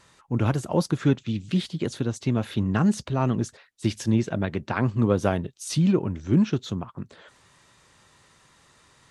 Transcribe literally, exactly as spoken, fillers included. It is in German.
Und du hattest ausgeführt, wie wichtig es für das Thema Finanzplanung ist, sich zunächst einmal Gedanken über seine Ziele und Wünsche zu machen.